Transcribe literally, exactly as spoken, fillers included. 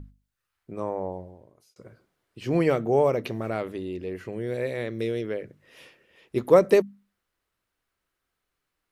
Nossa. Junho agora, que maravilha. Junho é meio inverno. E quanto tempo?